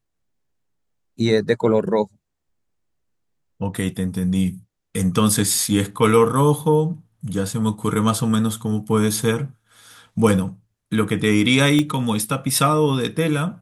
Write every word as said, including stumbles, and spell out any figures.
y es de color rojo. Ok, te entendí. Entonces, si es color rojo, ya se me ocurre más o menos cómo puede ser. Bueno, lo que te diría ahí, como está pisado de tela.